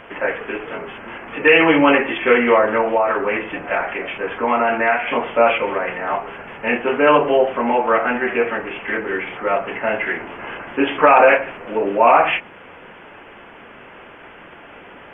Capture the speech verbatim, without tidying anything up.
type systems. Today we wanted to show you our No Water Wasted package that's going on national special right now, and it's available from over one hundred different distributors throughout the country. This product will wash,